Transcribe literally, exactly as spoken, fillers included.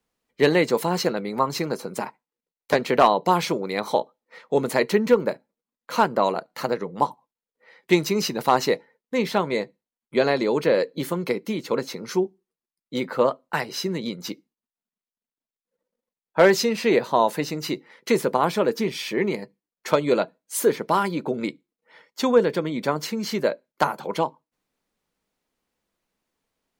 人类就发现了冥王星的存在。但直到八十五年后，我们才真正的看到了它的容貌，并惊喜地发现那上面原来留着一封给地球的情书，一颗爱心的印记。而新视野号飞行器这次跋涉了近十年，穿越了四十八亿公里，就为了这么一张清晰的大头照。